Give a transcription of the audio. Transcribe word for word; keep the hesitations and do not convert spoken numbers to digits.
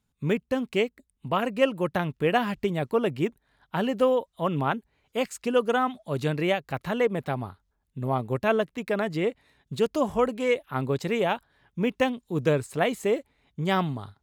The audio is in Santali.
ᱢᱤᱫᱴᱟᱝ ᱠᱮᱠ ᱵᱟᱨᱜᱮᱞ ᱜᱚᱴᱟᱝ ᱯᱮᱲᱟ ᱦᱟᱹᱴᱤᱧ ᱟᱠᱚ ᱞᱟᱹᱜᱤᱫ ᱟᱞᱮ ᱫᱚ ᱚᱱᱢᱟᱱ ᱮᱠᱥ ᱠᱤᱞᱳᱜᱨᱟᱢ ᱳᱡᱚᱱ ᱨᱮᱭᱟᱜ ᱠᱟᱛᱷᱟ ᱞᱮ ᱢᱮᱛᱟᱢᱟ ᱾ ᱱᱚᱶᱟ ᱜᱚᱴᱟ ᱞᱟᱹᱠᱛᱤ ᱠᱟᱱᱟ ᱡᱮ ᱡᱚᱛᱚ ᱦᱚᱲ ᱜᱮ ᱟᱸᱜᱚᱪ ᱨᱮᱭᱟᱜ ᱢᱤᱫᱴᱟᱝ ᱩᱫᱟᱹᱨ ᱥᱞᱟᱭᱤᱥ ᱮ ᱧᱟᱢ ᱢᱟ ᱾